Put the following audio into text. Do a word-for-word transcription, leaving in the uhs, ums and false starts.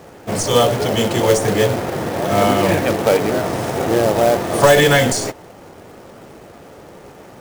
I'm so happy to be in Key West again. Um, yeah, Friday night.